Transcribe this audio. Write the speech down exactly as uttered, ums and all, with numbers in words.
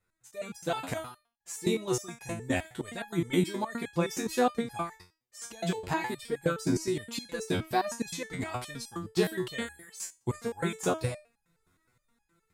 Stamps dot com. Seamlessly connect with every major marketplace and shopping cart. Schedule package pickups and see your cheapest and fastest shipping options from different carriers with the rates updated.